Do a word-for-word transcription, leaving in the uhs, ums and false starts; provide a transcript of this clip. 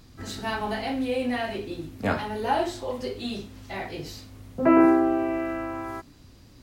Dus we gaan van de M J naar de I. Ja. En we luisteren of de I er is.